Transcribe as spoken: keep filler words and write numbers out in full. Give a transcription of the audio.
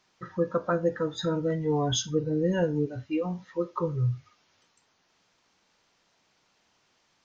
que fue capaz de causar daño a su verdadera admiración fue Connor.